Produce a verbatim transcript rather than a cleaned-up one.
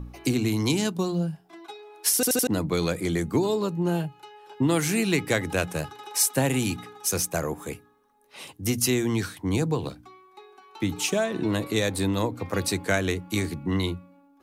или не было, сытно было или голодно, но жили когда-то старик со старухой. Детей у них не было. Печально и одиноко протекали их дни.